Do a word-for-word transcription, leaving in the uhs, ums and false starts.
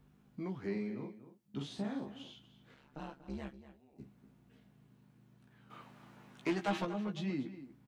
no reino dos céus. Ah, e aqui, ele está falando de